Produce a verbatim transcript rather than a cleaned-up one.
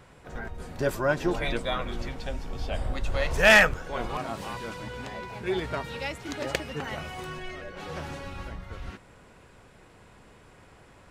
Differential? Came down to two tenths of a second. Which way? Damn! Really tough. You guys can push to the ten.